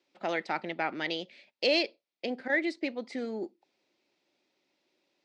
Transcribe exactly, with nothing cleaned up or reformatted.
color talking about money, it encourages people to